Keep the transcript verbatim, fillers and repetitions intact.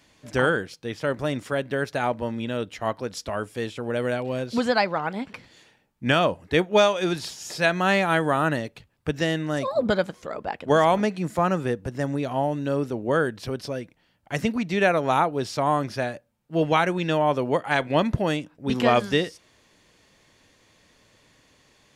Durst. They started playing Fred Durst album, you know, Chocolate Starfish or whatever that was. Was it ironic? No. They, well, it was semi-ironic, but then like... It's a little bit of a throwback. We're all song. making fun of it, but then we all know the words. So it's like, I think we do that a lot with songs that, well, why do we know all the words? At one point, we because loved it.